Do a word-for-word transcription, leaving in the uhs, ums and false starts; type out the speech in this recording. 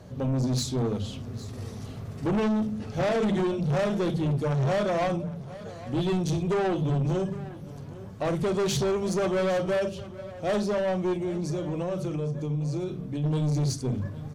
yapmamızı istiyorlar. Bunun her gün, her dakika, her an bilincinde olduğunu arkadaşlarımızla beraber her zaman birbirimize bunu hatırlattığımızı bilmenizi isterim.